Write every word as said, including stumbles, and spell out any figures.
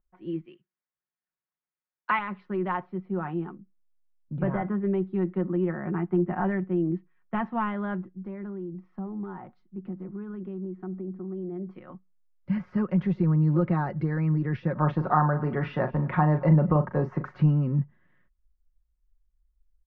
easy. I actually, that's just who I am. Yeah. But that doesn't make you a good leader. And I think the other things, that's why I loved Dare to Lead so much, because it really gave me something to lean into. That's so interesting when you look at daring leadership versus armored leadership, and kind of in the book, those sixteen